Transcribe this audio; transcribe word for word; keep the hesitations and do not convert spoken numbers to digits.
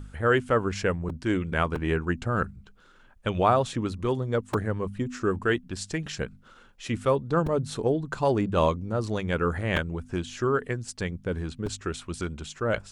Harry Feversham would do now that he had returned, and while she was building up for him a future of great distinction, she felt Dermot's old collie dog nuzzling at her hand with his sure instinct that his mistress was in distress.